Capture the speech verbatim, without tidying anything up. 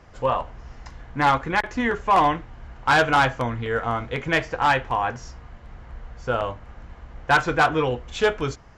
twelve. Now connect to your phone. I have an iPhone here. Um, it connects to iPods. So that's what that little chip was